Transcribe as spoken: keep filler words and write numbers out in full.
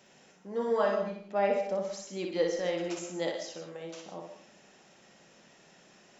No, I'm deprived of sleep. That's why I miss naps from myself.